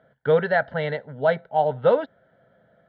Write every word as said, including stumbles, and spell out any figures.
go to that planet, wipe all those